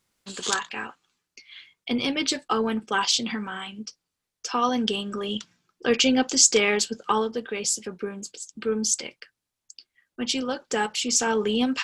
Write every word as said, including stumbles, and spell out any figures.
of the blackout. An image of Owen flashed in her mind, tall and gangly, lurching up the stairs with all of the grace of a broomstick. When she looked up, she saw Liam